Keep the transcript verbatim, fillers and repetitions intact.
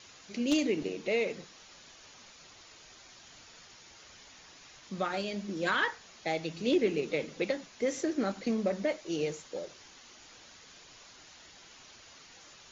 related. Y and P are directly related. Beta, this is nothing but the A S curve.